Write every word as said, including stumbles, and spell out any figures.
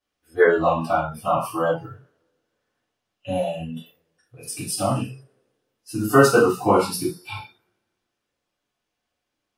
a very long time, if not forever. And let's get started. So the first step, of course, is to